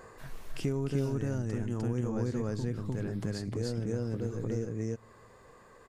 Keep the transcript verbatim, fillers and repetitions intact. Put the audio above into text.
¿Qué obra, ¿Qué obra de Antonio Agüero Vallejo con la intensidad de la vida?